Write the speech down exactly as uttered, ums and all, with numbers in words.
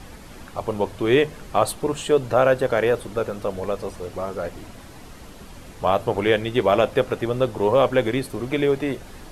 आपण बघतोय अस्पृश्योद्धाराच्या कार्यात सुद्धा त्यांचा मोलाचा सहभाग आहे. महात्मा फुले यांनी जी बालहत्या प्रतिबंधक गृह आपल्या घरी सुरू केली होती